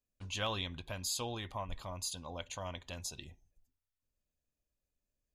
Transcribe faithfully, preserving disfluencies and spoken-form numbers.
of jellium depends solely upon the constant electronic density.